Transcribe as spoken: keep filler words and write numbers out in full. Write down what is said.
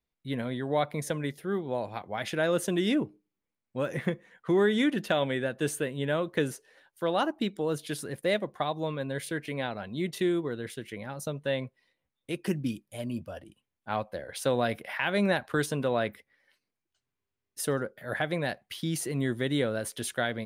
you know, you're walking somebody through, well, how, why should I listen to you? What, who are you to tell me that this thing, you know, because for a lot of people, it's just, if they have a problem and they're searching out on YouTube or they're searching out something, it could be anybody out there. So like having that person to like sort of, or having that piece in your video that's describing